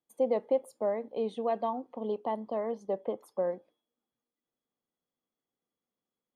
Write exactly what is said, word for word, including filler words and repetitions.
de Pittsburgh et joua donc pour les Panthers de Pittsburgh.